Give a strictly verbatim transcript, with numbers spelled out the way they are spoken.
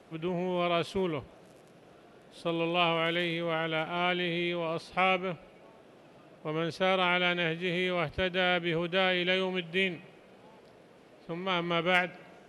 عبده ورسوله صلى الله عليه وعلى آله وأصحابه ومن سار على نهجه واهتدى بهداه إلى يوم الدين. ثم أما بعد،